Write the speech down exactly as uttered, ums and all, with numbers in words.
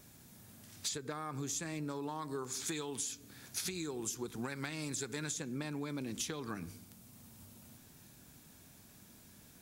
Saddam Hussein no longer fills fields with remains of innocent men, women, and children.